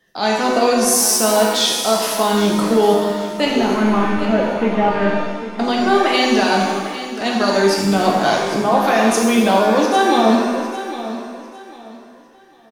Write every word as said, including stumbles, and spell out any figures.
I thought that was such a fun, cool thing that my mom put together. I'm like, Mom and Dad and brothers, no, no offense, we know it was my mom.